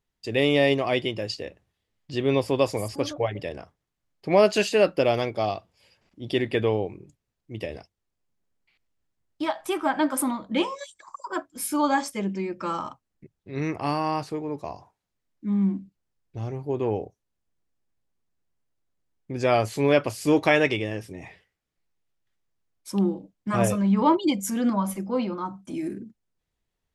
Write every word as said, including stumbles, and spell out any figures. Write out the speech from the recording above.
じゃあ恋愛の相手に対して自分の素を出すのが少しそう、怖いみたいな。友達としてだったらなんかいけるけど、みたいな。いや、っていうか、なんかその恋愛の方が素を出してるというか、うん、ああ、そういうことか。うん。なるほど。じゃあ、そのやっぱ素を変えなきゃいけないですね。そう。なんかはい。その弱みで釣るのはせこいよなっていう。